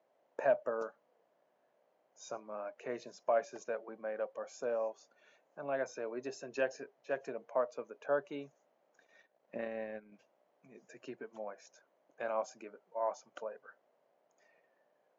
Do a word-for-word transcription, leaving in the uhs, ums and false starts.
pepper, some uh, Cajun spices that we made up ourselves. And like I said, we just injected, injected in parts of the turkey and to keep it moist and also give it awesome flavor.